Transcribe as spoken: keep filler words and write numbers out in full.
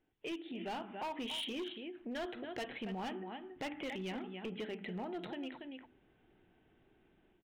et qui va enrichir notre patrimoine bactérien et directement notre micro.